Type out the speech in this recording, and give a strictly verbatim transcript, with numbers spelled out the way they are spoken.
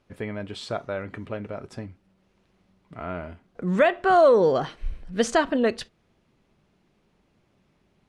thing and then just sat there and complained about the team. Ah. Red Bull. Verstappen looked